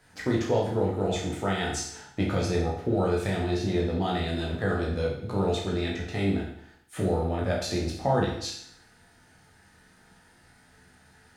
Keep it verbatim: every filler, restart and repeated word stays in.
three twelve-year-old girls from France because they were poor, the families needed the money, and then apparently the girls were the entertainment for one of Epstein's parties.